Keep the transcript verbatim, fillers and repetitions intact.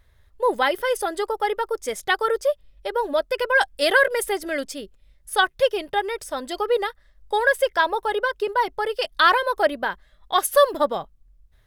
ମୁଁ ୱାଇଫାଇ ସଂଯୋଗ କରିବାକୁ ଚେଷ୍ଟା କରୁଛି, ଏବଂ ମୋତେ କେବଳ ଏରର୍ ମେସେଜ୍ ମିଳୁଛି। ସଠିକ୍ ଇଣ୍ଟର୍ନେଟ୍ ସଂଯୋଗ ବିନା କୌଣସି କାମ କରିବା କିମ୍ବା ଏପରିକି ଆରାମ କରିବା ଅସମ୍ଭବ।